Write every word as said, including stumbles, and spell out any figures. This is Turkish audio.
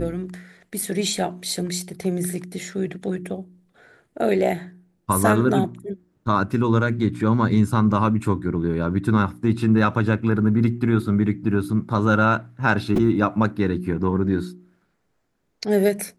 diyorum. Bir sürü iş yapmışım işte temizlikti, şuydu, buydu. Öyle. Sen ne Pazarları yaptın? tatil olarak geçiyor ama insan daha birçok yoruluyor ya. Bütün hafta içinde yapacaklarını biriktiriyorsun, biriktiriyorsun. Pazara her şeyi yapmak gerekiyor. Doğru diyorsun. Evet.